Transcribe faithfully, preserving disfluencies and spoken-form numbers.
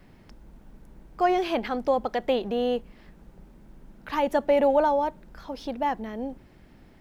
ก็ยังเห็นทำตัวปกติดีใครจะไปรู้เราว่าเขาคิดแบบนั้น